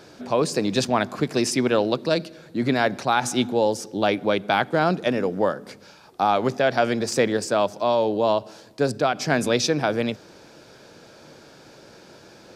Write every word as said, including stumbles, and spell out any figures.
post and you just want to quickly see what it'll look like, you can add class equals light white background and it'll work. Uh, without having to say to yourself, oh, well, does dot translation have any